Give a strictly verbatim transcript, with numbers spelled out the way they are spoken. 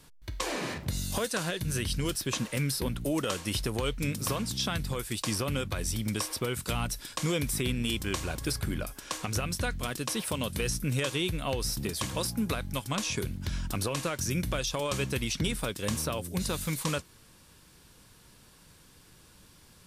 Heute halten sich nur zwischen Ems und Oder dichte Wolken, sonst scheint häufig die Sonne bei sieben bis zwölf Grad. Nur im zehn Nebel bleibt es kühler. Am Samstag breitet sich von Nordwesten her Regen aus. Der Südosten bleibt nochmal schön. Am Sonntag sinkt bei Schauerwetter die Schneefallgrenze auf unter fünfhundert